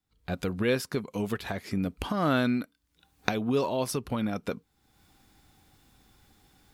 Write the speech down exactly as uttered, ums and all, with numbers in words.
At the risk of overtaxing the pun, I will also point out that